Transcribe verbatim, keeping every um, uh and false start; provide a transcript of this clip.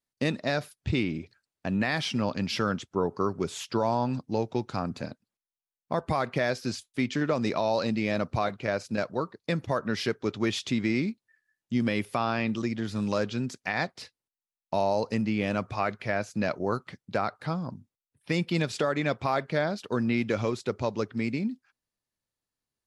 N F P, a national insurance broker with strong local content. Our podcast is featured on the All Indiana Podcast Network in partnership with Wish T V. You may find Leaders and Legends at all indiana podcast network dot com. Thinking of starting a podcast or need to host a public meeting?